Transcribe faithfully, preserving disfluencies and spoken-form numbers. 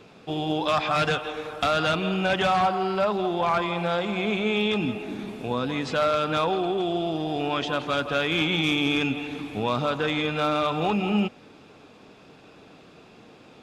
أحد ألم نجعل له عينين ولسانا وشفتين وهديناه